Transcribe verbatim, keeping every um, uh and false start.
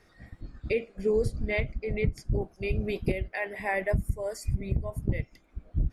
It grossed net in its opening weekend and had a first week of net.